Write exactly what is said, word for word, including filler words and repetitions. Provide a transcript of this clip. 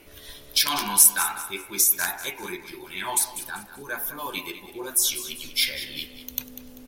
Ciò nonostante, questa ecoregione ospita ancora floride popolazioni di uccelli.